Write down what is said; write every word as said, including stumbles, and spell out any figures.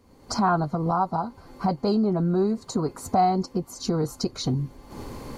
The town of Alava had been in a move to expand its jurisdiction.